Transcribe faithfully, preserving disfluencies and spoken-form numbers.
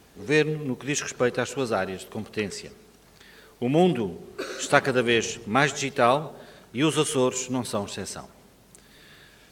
Governo no que diz respeito às suas áreas de competência. O mundo está cada vez mais digital e os Açores não são exceção.